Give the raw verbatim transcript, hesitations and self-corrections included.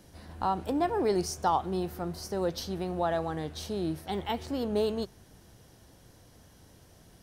Um, it never really stopped me from still achieving what I want to achieve, and actually made me